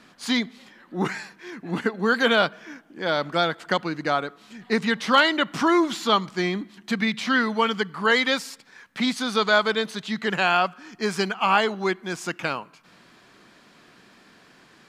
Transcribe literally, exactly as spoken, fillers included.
See, we're going to, yeah, I'm glad a couple of you got it. If you're trying to prove something to be true, one of the greatest pieces of evidence that you can have is an eyewitness account.